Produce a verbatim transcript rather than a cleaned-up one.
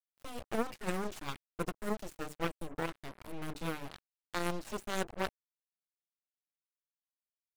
He wrote her answer with apprentices working with her in Nigeria, and she said what